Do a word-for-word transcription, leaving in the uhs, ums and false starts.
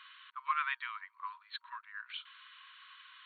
What are they doing, all these courtiers?